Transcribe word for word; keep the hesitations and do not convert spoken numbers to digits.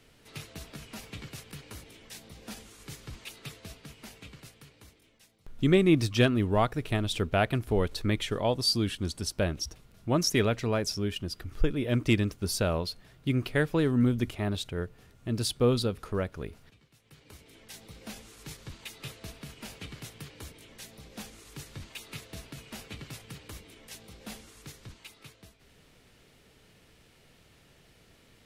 You may need to gently rock the canister back and forth to make sure all the solution is dispensed. Once the electrolyte solution is completely emptied into the cells, you can carefully remove the canister and dispose of correctly.